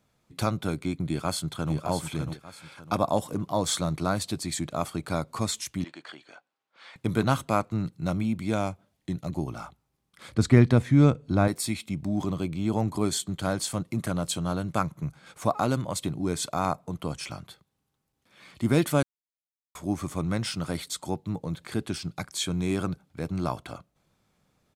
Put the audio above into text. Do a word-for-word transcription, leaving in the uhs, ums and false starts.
militanter gegen die Rassentrennung die auflehnt. Aber auch im Ausland leistet sich Südafrika kostspielige Kriege. Im benachbarten Namibia, in Angola. Das Geld dafür leiht sich die Burenregierung größtenteils von internationalen Banken, vor allem aus den U S A und Deutschland. Die weltweiten Aufrufe von Menschenrechtsgruppen und kritischen Aktionären werden lauter.